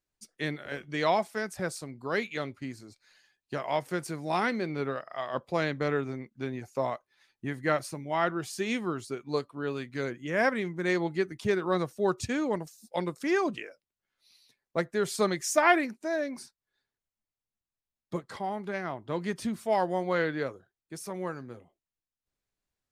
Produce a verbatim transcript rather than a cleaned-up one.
and uh, the offense has some great young pieces. You got offensive linemen that are, are playing better than, than you thought. You've got some wide receivers that look really good. You haven't even been able to get the kid that runs a four two on the, on the field yet. Like, there's some exciting things, but calm down. Don't get too far one way or the other. Get somewhere in the middle.